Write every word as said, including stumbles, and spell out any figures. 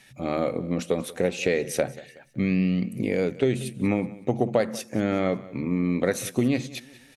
что он сокращается. То есть покупать российскую нефть